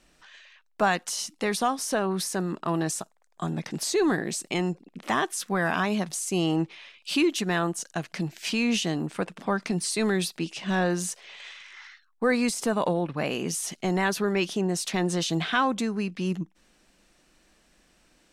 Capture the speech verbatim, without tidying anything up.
But there's also some onus on the consumers, and that's where I have seen huge amounts of confusion for the poor consumers because we're used to the old ways. And as we're making this transition, how do we be